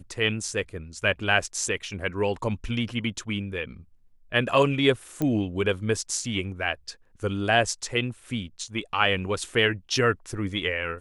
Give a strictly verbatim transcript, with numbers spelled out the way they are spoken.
ten seconds, that last section had rolled completely between them, and only a fool would have missed seeing that, the last ten feet, the iron was fair jerked through the air,